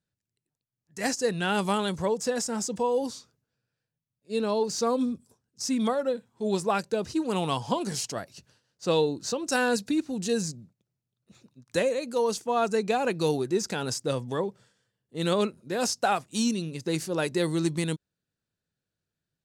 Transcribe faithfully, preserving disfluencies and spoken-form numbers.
that's that nonviolent protest, I suppose. You know, some see Murder, who was locked up, he went on a hunger strike. So sometimes people just they, they go as far as they gotta go with this kind of stuff, bro. You know, they'll stop eating if they feel like they're really being